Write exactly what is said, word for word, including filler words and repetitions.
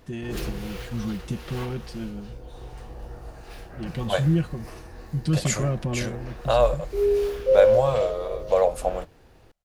tête, tu joues avec tes potes. Il euh... y a plein de ouais. souvenirs quoi. Et toi, c'est quoi à part tu... la... Ah, bah moi, euh... bah alors, enfin, moi...